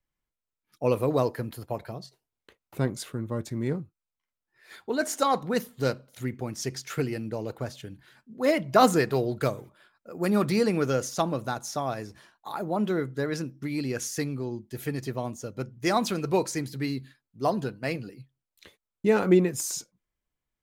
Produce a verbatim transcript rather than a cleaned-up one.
Oliver, welcome to the podcast. Thanks for inviting me on. Well, let's start with the three point six trillion dollars question. Where does it all go? When you're dealing with a sum of that size, I wonder if there isn't really a single definitive answer, but the answer in the book seems to be London mainly. Yeah, I mean, it's